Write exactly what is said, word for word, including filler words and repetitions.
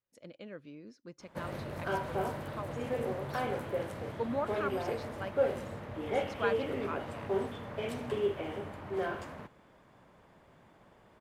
and interviews with technology experts and policymakers. For more conversations like this, subscribe to the podcast.